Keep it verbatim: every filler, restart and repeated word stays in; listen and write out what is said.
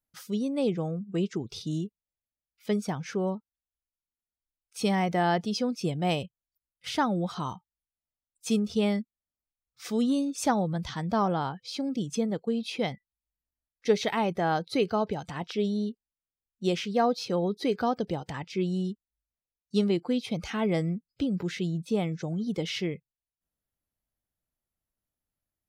福音内容为主题，分享说：亲爱的弟兄姐妹，上午好。今天福音向我们谈到了兄弟间的规劝，这是爱的最高表达之一，也是要求最高的表达之一，因为规劝他人并不是一件容易的事。